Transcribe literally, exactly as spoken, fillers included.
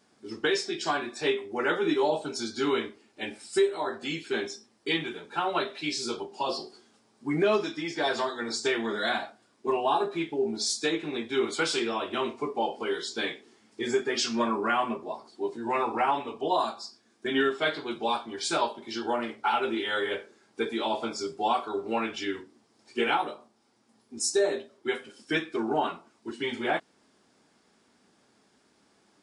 Because we're basically trying to take whatever the offense is doing and fit our defense into them, kind of like pieces of a puzzle. We know that these guys aren't going to stay where they're at. What a lot of people mistakenly do, especially a lot of young football players think, is that they should run around the blocks. Well, if you run around the blocks, then you're effectively blocking yourself because you're running out of the area that the offensive blocker wanted you to get out of. Instead, we have to fit the run, which means we actually